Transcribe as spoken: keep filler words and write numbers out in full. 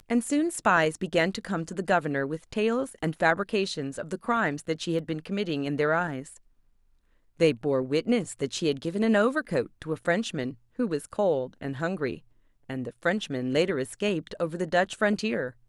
And soon spies began to come to the governor with tales and fabrications of the crimes that she had been committing in their eyes. They bore witness that she had given an overcoat to a Frenchman who was cold and hungry, and the Frenchman later escaped over the Dutch frontier.